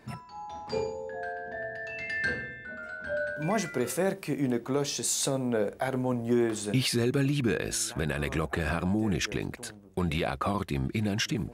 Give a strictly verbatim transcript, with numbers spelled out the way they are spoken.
Ich selber liebe es, wenn eine Glocke harmonisch klingt und ihr Akkord im Innern stimmt.